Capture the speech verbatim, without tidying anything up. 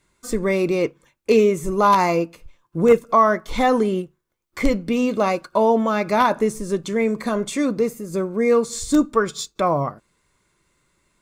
incarcerated is like with R. Kelly could be like, oh my God, this is a dream come true. This is a real superstar.